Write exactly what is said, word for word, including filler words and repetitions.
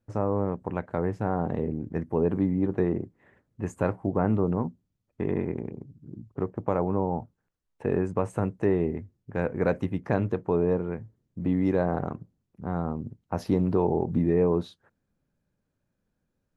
pasado por la cabeza el, el poder vivir de, de estar jugando, ¿no? Eh, Creo que para uno se- es bastante gra- gratificante poder vivir a- a- haciendo videos